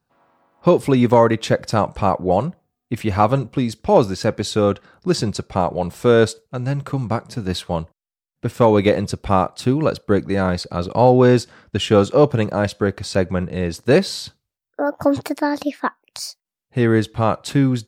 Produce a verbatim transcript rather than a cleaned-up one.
Hopefully you've already checked out part one. If you haven't, please pause this episode, listen to part one first, and then come back to this one. Before we get into part two, let's break the ice as always. The show's opening icebreaker segment is this. Welcome to Daddy Facts. Here is part two's